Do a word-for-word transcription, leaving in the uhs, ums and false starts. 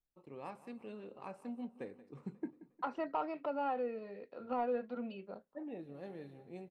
outro. Há sempre, há sempre um teto. Há sempre alguém para dar, eh, dar a dormida. É mesmo, é mesmo.